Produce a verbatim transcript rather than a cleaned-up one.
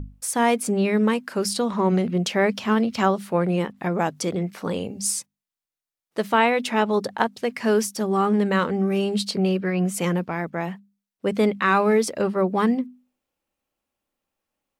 sites near my coastal home in Ventura County, California, erupted in flames. The fire traveled up the coast along the mountain range to neighboring Santa Barbara. Within hours, over one